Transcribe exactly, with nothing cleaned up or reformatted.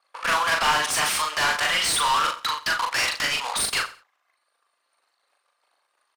Ora una balza affondata nel suolo tutta coperta di muschio.